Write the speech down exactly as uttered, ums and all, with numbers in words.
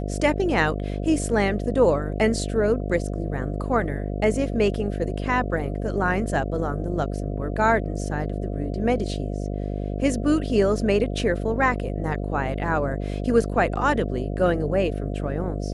Stepping out, he slammed the door and strode briskly round the corner, as if making for the cab rank that lines up along the Luxembourg Gardens side of the Rue de Médicis. His boot heels made a cheerful racket in that quiet hour. He was quite audibly going away from Troyon's.